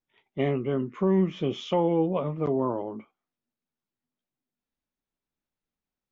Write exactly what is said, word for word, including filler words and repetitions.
and improves the soul of the world.